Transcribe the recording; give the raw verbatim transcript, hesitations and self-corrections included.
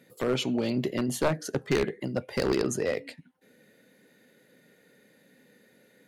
First winged insects appeared in the Paleozoic.